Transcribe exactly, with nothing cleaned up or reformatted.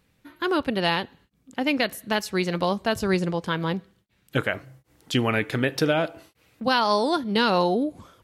I'm open to that. I think that's that's reasonable. That's a reasonable timeline. Okay. Do you want to commit to that? Well, no,